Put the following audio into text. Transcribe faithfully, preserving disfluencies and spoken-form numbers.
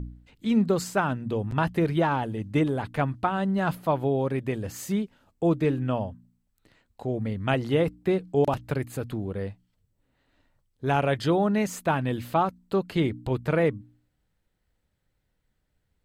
indossando materiale della campagna a favore del sì o del no, come magliette o attrezzature. La ragione sta nel fatto che potrebbe